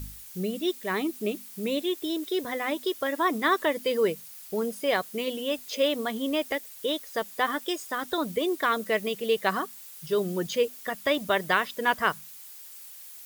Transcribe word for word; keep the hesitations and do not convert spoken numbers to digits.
मेरी क्लाइंट ने मेरी टीम की भलाई की परवाह ना करते हुए उनसे अपने लिए छह महीने तक एक सप्ताह के सातों दिन काम करने के लिए कहा, जो मुझे कतई बर्दाश्त न था।